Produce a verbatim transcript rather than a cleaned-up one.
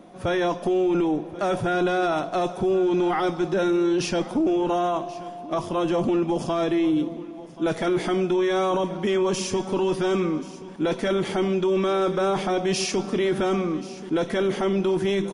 فيقول أفلا أكون عبدا شكورا. أخرجه البخاري. لك الحمد يا ربي والشكر ثم، لك الحمد ما باح بالشكر فم، لك الحمد في